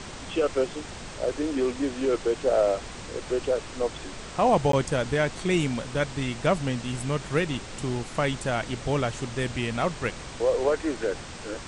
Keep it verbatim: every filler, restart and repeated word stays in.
Chairperson, I think he'll give you a better, a better synopsis. How about uh, their claim that the government is not ready to fight uh, Ebola should there be an outbreak? What, what is that?